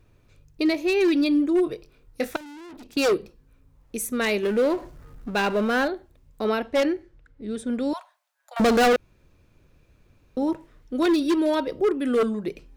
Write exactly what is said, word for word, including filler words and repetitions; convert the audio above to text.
ina heewi ñenduuɓe e fannuuji keewɗi Ismaïla Lo, Baba Maal, Omar Pène, Youssou Ndour, Coumba Gawlo ngoni yimooɓe ɓurɓe lollude